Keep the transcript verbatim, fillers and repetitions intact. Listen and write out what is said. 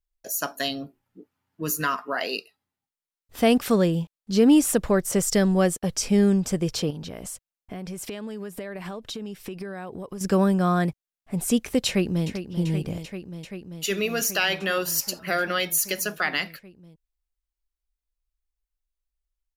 something was not right. Thankfully, Jimmy's support system was attuned to the changes, and his family was there to help Jimmy figure out what was going on and seek the treatment, treatment he needed. Treatment, treatment, Jimmy was diagnosed paranoid schizophrenic.